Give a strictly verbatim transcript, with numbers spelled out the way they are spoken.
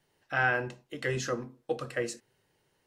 and it goes from uppercase